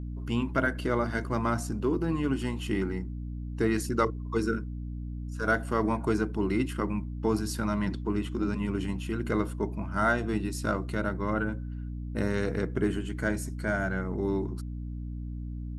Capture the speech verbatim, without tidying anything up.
Pim para que ela reclamasse do Danilo Gentili? Teria sido alguma coisa. Será que foi alguma coisa política, algum posicionamento político do Danilo Gentili que ela ficou com raiva e disse: Ah, eu quero agora é, é prejudicar esse cara? Ou